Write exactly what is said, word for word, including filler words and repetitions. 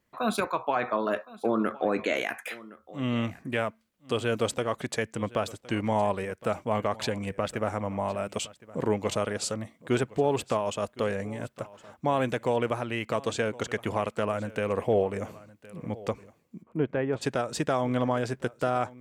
kans joka paikalle on oikea jätkä. Mm, ja tosiaan tuosta kaksikymmentäseitsemän päästettyä maaliin, että vaan kaksi jengiä päästi vähemmän maaleja tuossa runkosarjassa, niin kyllä se puolustaa osaa toi jengi, että maalinteko oli vähän liikaa tosiaan ykkösketju Hartelainen, Taylor Hall, mutta nyt ei ole sitä, sitä ongelmaa, ja sitten tämä